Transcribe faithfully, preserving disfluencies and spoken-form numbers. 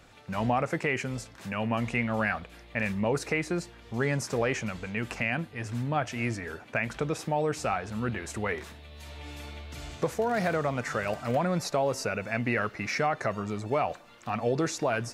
No modifications, no monkeying around, and in most cases, reinstallation of the new can is much easier thanks to the smaller size and reduced weight. Before I head out on the trail, I want to install a set of M B R P shock covers as well. On older sleds,